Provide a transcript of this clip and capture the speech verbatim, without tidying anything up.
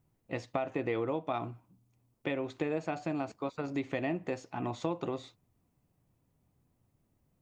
es parte de Europa, pero ustedes hacen las cosas diferentes a nosotros.